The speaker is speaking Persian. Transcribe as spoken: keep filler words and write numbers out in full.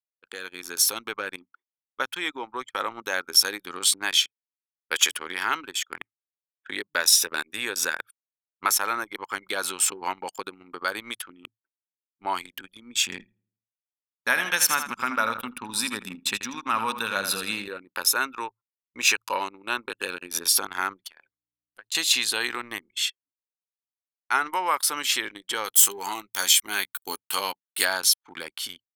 قرقیزستان ببریم و توی گمرک برامون دردسری درست نشه و چطوری حملش کنیم؟ توی بسته‌بندی یا ظرف؟ مثلا اگه بخوایم گز و سوهان با خودمون ببریم میتونیم؟ ماهی دودی میشه؟ در این قسمت میخوایم براتون توضیح بدیم چجور مواد غذایی ایرانی پسند رو میشه قانوناً به قرقیزستان حمل کرد و چه چیزایی رو نمیشه. انواع و اقسام شیرینیجات، سوهان، پشمک، قطاب، گز، پولکی